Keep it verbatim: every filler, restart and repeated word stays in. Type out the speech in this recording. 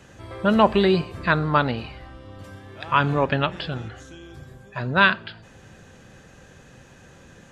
Monopoly and money. I'm Robin Upton, and that